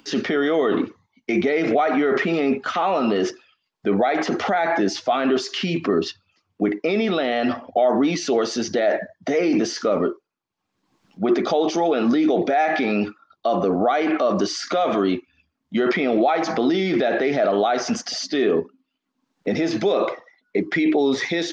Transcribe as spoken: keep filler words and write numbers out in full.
superiority. It gave white European colonists the right to practice finders keepers with any land or resources that they discovered. With the cultural and legal backing of the right of discovery, European whites believed that they had a license to steal. In his book, A People's His-